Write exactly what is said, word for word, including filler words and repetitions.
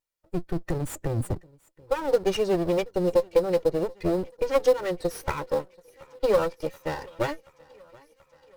di tutte le spese. Quando ho deciso di dimettermi perché non ne potevo più, il ragionamento è stato: io ho il T F R,